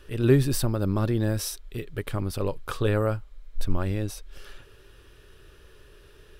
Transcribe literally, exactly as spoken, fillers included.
It loses some of the muddiness. It becomes a lot clearer to my ears.